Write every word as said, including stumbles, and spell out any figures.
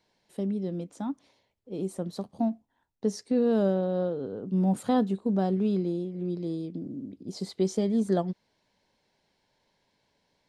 famille de médecins et ça me surprend parce que euh, mon frère, du coup, bah, lui, il est, lui, il est, il se spécialise là